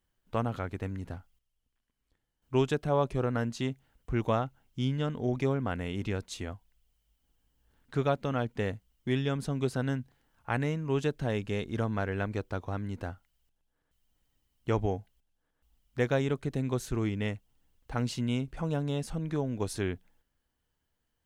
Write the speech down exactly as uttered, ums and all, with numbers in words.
떠나가게 됩니다. 로제타와 결혼한 지 불과 이 년 오 개월 만의 일이었지요. 그가 떠날 때 윌리엄 선교사는 아내인 로제타에게 이런 말을 남겼다고 합니다. 여보, 내가 이렇게 된 것으로 인해 당신이 평양에 선교 온 것을